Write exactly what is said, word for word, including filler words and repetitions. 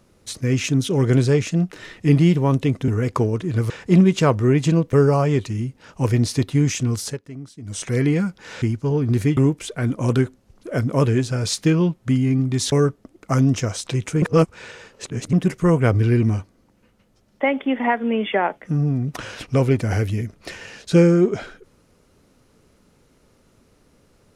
Nations organization, indeed wanting to record in, a, in which Aboriginal variety of institutional settings in Australia, people, individual groups and other and others are still being discovered unjustly treated. Listen to the program, Ilma. Thank you for having me, Jacques. Mm, lovely to have you. So